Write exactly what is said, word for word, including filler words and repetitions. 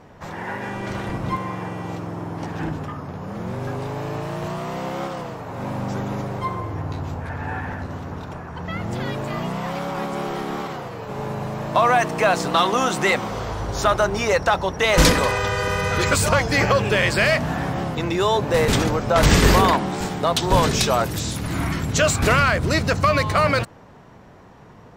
All right, Gus, now lose them. Sadanie taco tesco. Just like the old days, eh? In the old days, we were dodging bombs, not loan sharks. Just drive. Leave the funny comments.